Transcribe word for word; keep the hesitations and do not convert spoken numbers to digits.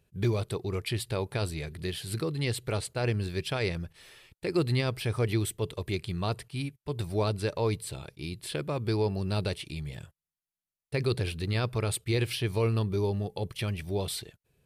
Była to uroczysta okazja, gdyż zgodnie z prastarym zwyczajem tego dnia przechodził spod opieki matki pod władzę ojca i trzeba było mu nadać imię. Tego też dnia po raz pierwszy wolno było mu obciąć włosy.